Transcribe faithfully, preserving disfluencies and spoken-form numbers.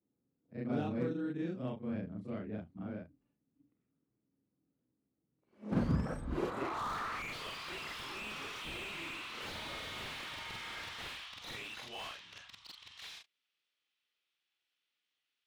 Hey, without further ado. Oh, go ahead. I'm sorry. Yeah, my bad. Take one.